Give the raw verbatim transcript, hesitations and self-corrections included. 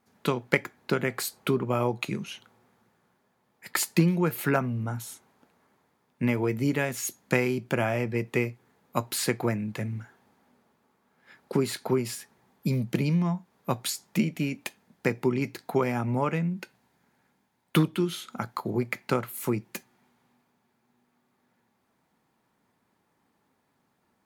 to pector exturba ocius, extingue flammas, nevedira spei praebete obsequentem, quis quis imprimo obstitit pepulitque amorent, tutus ac victor fuit.